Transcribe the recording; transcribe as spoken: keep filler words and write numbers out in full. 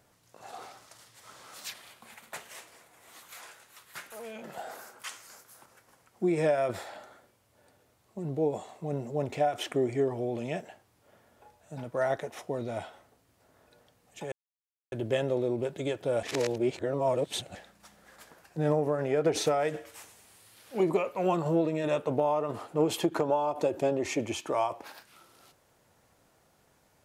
We have one, one, one cap screw here holding it, and the bracket for the, which I had to bend a little bit to get the shoulder out. Oops. And then over on the other side, we've got the one holding it at the bottom. Those two come off, that fender should just drop.